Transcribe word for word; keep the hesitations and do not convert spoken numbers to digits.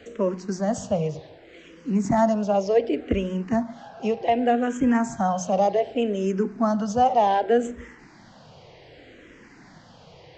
Porto José César. Iniciaremos às oito e trinta e o termo da vacinação será definido quando zeradas